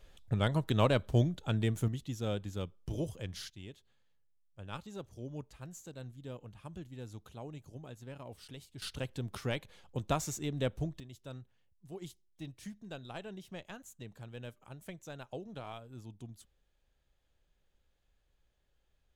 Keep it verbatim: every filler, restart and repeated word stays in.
Und dann kommt genau der Punkt, an dem für mich dieser, dieser Bruch entsteht. Weil nach dieser Promo tanzt er dann wieder und hampelt wieder so clownig rum, als wäre er auf schlecht gestrecktem Crack. Und das ist eben der Punkt, den ich dann, wo ich den Typen dann leider nicht mehr ernst nehmen kann, wenn er anfängt, seine Augen da so dumm zu